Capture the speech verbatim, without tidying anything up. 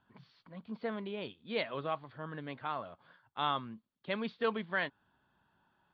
nineteen seventy-eight. Yeah, it was off of Herman and Mink Hollow. Um, can we still be friends?